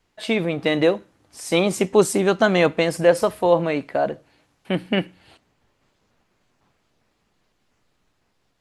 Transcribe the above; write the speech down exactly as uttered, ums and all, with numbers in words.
ativo, entendeu? Sim, se possível também. Eu penso dessa forma aí, cara.